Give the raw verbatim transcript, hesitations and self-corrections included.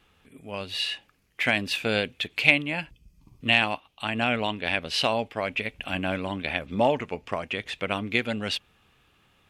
was transferred to Kenya. Now, I no longer have a sole project, I no longer have multiple projects, but I'm given responsibility